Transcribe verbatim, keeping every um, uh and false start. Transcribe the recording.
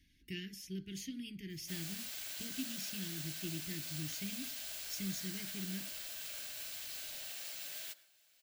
Cas, la persona interessada pot iniciar les activitats docents sense haver firmat